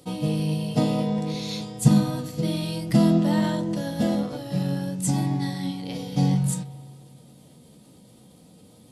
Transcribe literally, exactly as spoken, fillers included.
Don't think about the world tonight. It's